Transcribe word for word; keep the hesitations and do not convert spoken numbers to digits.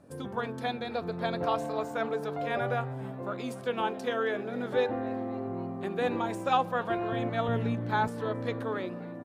Superintendent of the Pentecostal Assemblies of Canada for Eastern Ontario and Nunavut, and then myself, Reverend Marie Miller, lead pastor of Pickering.